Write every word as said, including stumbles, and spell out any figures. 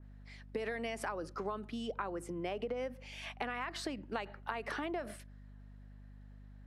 bitterness. I was grumpy. I was negative. And I actually, like, I kind of